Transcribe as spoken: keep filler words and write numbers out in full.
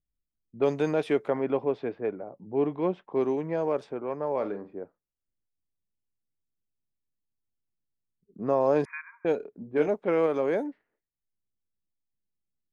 ¿Dónde nació Camilo José Cela? ¿Burgos, Coruña, Barcelona o Valencia? No, en serio, yo no creo, ¿lo bien?